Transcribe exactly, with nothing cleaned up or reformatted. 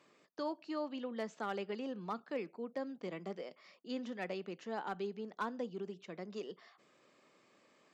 டோக்கியோவில் உள்ள சாலைகளில் மக்கள் கூட்டம் திரண்டது. இன்று நடைபெற்ற அபேவின் அந்த இறுதிச் சடங்கில்